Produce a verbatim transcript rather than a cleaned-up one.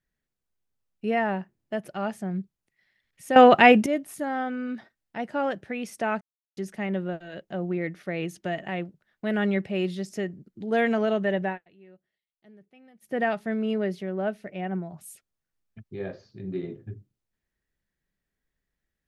Yeah, that's awesome. So I did some I call it pre-stock, which is kind of a a weird phrase, but I went on your page just to learn a little bit about you, and the thing that stood out for me was your love for animals. Yes, indeed.